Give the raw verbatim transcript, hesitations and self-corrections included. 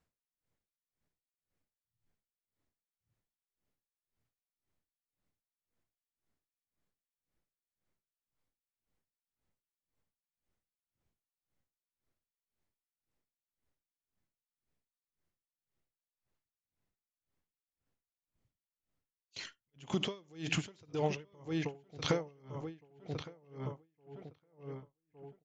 Du coup, toi, voyager tout seul, ça te dérangerait pas? Oui, genre, au contraire, euh, oui, au contraire, euh, au contraire, euh,